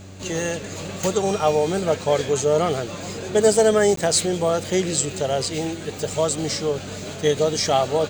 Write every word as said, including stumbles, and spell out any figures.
که خود اون عوامل و کارگزاران هم. به نظر من این تصمیم باید خیلی زودتر از این اتخاذ میشد. تعداد شعبات